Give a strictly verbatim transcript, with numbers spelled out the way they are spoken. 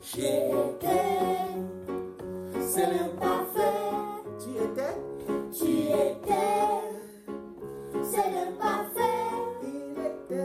J'étais, c'est l'imparfait. Tu étais, tu étais, c'est l'imparfait.